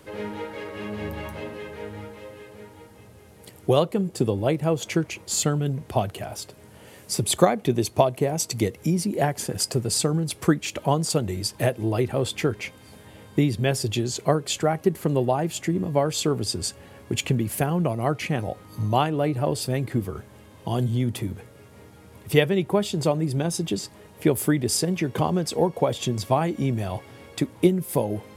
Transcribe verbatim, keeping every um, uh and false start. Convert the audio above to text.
Welcome to the Lighthouse Church Sermon Podcast. Subscribe to this podcast to get easy access to the sermons preached on Sundays at Lighthouse Church. These messages are extracted from the live stream of our services, which can be found on our channel, My Lighthouse Vancouver, on YouTube. If you have any questions on these messages, feel free to send your comments or questions via email to info